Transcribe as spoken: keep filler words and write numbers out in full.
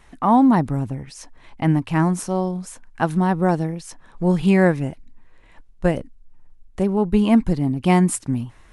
All my brothers and the councils of my brothers will hear of it, but they will be impotent against me.